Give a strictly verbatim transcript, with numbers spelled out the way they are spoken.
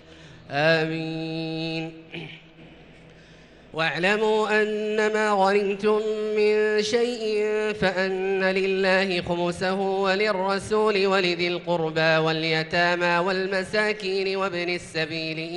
آمين. واعلموا أنما غنمتم من شيء فأن لله خمسه وللرسول ولذي القربى واليتامى والمساكين وابن السبيل